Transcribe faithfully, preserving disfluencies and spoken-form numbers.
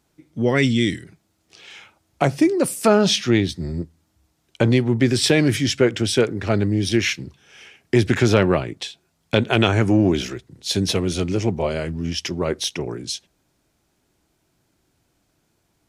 Why you? I think the first reason, and it would be the same if you spoke to a certain kind of musician, is because I write. And, and I have always written. Since I was a little boy, I used to write stories.